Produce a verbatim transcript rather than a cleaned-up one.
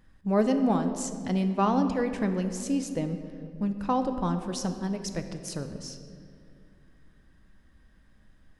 More than once, an involuntary trembling seized them when called upon for some unexpected service.